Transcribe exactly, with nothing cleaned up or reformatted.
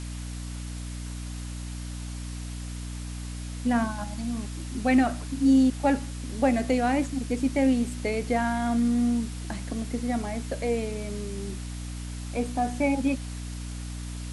Claro. Bueno, y cuál, bueno, te iba a decir que si te viste ya, mm, ay, ¿cómo es que se llama esto? Em, esta serie.